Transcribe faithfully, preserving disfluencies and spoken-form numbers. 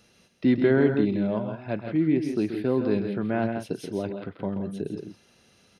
DiBerardino had previously filled in for Mathis at select performances.